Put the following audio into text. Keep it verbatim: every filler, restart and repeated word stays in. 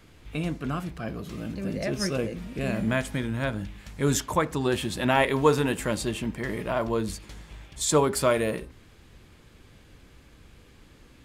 And banoffee pie goes with anything. It was everything. Like, yeah, yeah, match made in heaven. It was quite delicious, and I it wasn't a transition period. I was so excited.